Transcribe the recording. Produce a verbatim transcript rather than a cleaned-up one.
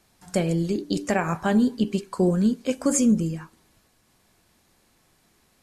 I martelli, i trapani, i picconi e così via.